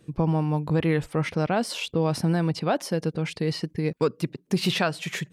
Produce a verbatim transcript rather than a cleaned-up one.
по-моему, говорили в прошлый раз, что основная мотивация — это то, что если ты вот типа ты сейчас чуть-чуть